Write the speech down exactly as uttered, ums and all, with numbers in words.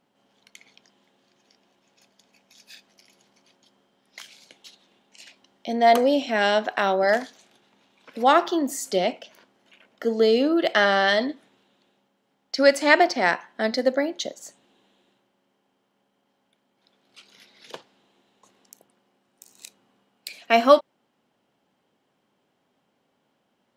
And then we have our walking stick glued on to its habitat, onto the branches. I hope